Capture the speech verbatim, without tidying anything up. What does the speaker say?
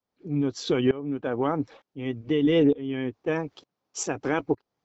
ou notre soya ou notre avoine, il y a un délai, il y a un temps qui ça prend pour